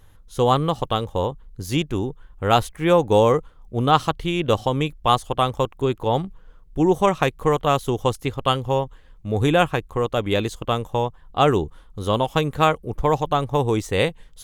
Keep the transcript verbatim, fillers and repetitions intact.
চৌৱান্ন শতাংশ, যিটো ৰাষ্ট্ৰীয় গড় ঊনাষাঠি দশমিক পাঁচ শতাংশতকৈ কম; পুৰুষৰ সাক্ষৰতা চৌষষ্ঠি শতাংশ, মহিলাৰ সাক্ষৰতা বিয়াল্লিছ শতাংশ, আৰু জনসংখ্যাৰ ওঠৰ শতাংশ হৈছে